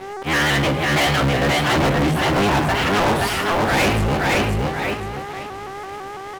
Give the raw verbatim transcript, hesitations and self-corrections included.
And, and, and, and I recently have the house, right, right, right.